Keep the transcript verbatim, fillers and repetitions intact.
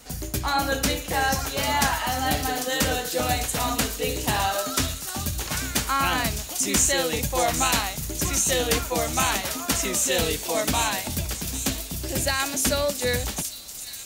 On the big couch, yeah, I like my little joints on the big couch. I'm too silly for my, too silly for my, too silly for my. Cause I'm a soldier.